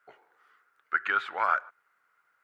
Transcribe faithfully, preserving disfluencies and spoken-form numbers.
But guess what?